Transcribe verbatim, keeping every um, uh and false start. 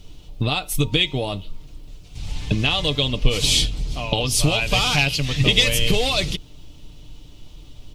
That's the big one. And now they'll go on the push. Oh, oh swap back. Catch him with the he gets wave. Caught again.